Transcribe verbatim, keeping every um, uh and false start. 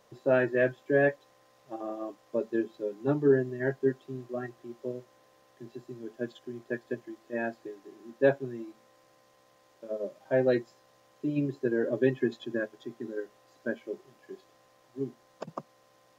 size abstract, uh, but there's a number in there, thirteen blind people, consisting of a touchscreen text entry task, and it definitely uh, highlights themes that are of interest to that particular special interest group.